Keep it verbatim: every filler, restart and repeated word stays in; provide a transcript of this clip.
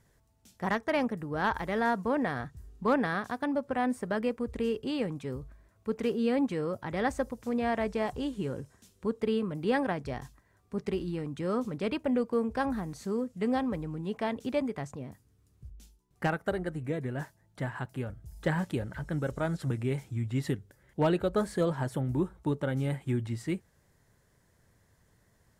Karakter yang kedua adalah Bona. Bona akan berperan sebagai putri Yeonju. Putri Yeonju adalah sepupunya Raja Ihyul, putri mendiang raja. Putri Yeonju menjadi pendukung Kang Han-soo dengan menyembunyikan identitasnya. Karakter yang ketiga adalah Cha Ha-kyon. Cha Ha-kyon akan berperan sebagai Yoo Ji-sun, wali kota Seoul Ha Song-bu, putranya Yoo Ji-si.